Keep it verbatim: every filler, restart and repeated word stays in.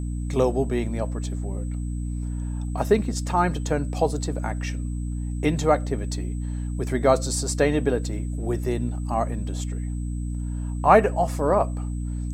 global being the operative word. I think it's time to turn positive action into activity with regards to sustainability within our industry. I'd offer up